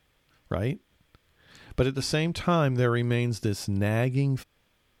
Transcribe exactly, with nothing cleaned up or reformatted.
right? But at the same time, there remains this nagging